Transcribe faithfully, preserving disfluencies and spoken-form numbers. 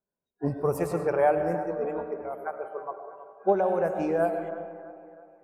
Un proceso que realmente tenemos que trabajar de forma colaborativa